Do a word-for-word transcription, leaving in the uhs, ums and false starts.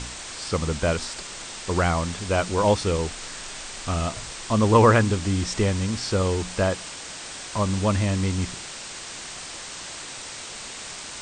some of the best around that were also uh, on the lower end of the standings. So that on one hand made me